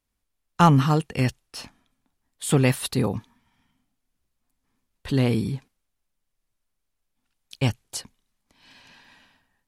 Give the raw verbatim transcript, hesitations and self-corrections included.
Anhalt ett. Sollefteå. Play. ett.